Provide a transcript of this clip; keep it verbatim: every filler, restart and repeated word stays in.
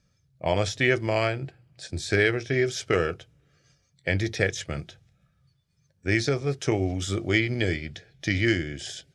honesty of mind, sincerity of spirit, and detachment. These are the tools that we need to use